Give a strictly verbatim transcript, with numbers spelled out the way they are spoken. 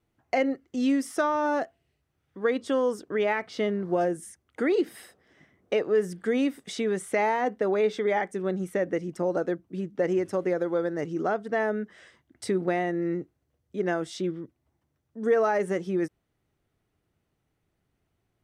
And you saw Rachel's reaction was grief. It was grief. She was sad. The way she reacted when he said that he told other he, that he had told the other women that he loved them, to when, you know, she realized that he was